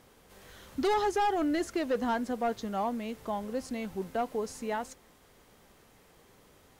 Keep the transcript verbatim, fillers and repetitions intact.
दो हज़ार उन्नीस के विधानसभा चुनाव में कांग्रेस ने हुड्डा को सियासी